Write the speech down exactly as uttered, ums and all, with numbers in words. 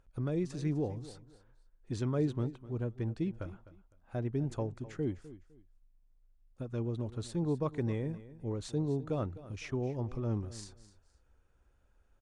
Amazed as he was, his amazement would have been deeper had he been told the truth, that there was not a single buccaneer or a single gun ashore on Palomas.